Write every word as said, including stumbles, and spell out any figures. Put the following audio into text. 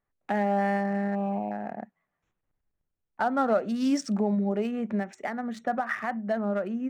آه انا رئيس جمهورية نفسي، انا مش تبع حد، انا رئيس